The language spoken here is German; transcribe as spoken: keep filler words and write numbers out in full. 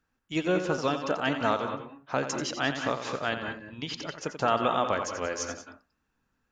Ihre versäumte Einladung halte ich einfach für eine nicht akzeptable Arbeitsweise.